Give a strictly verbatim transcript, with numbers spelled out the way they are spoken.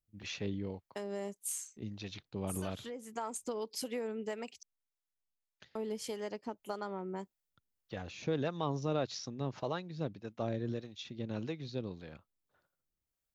Bir şey yok. Evet. İncecik Sırf duvarlar. rezidansta oturuyorum demek için öyle şeylere katlanamam ben. Ya şöyle manzara açısından falan güzel. Bir de dairelerin içi genelde güzel oluyor.